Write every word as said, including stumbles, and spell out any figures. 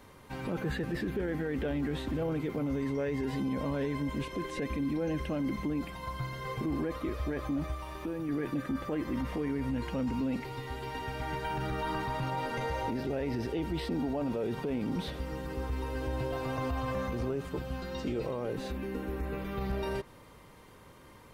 Like I said, this is very, very dangerous. You don't want to get one of these lasers in your eye even for a split second. You won't have time to blink. It'll wreck your retina, burn your retina completely before you even have time to blink. These lasers, every single one of those beams is lethal to your eyes.